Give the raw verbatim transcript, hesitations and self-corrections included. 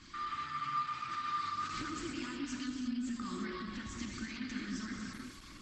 Once again, to the musical where the festive grant